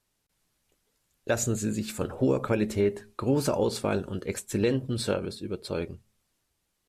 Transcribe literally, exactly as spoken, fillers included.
Lassen Sie sich von hoher Qualität, großer Auswahl und exzellentem Service überzeugen.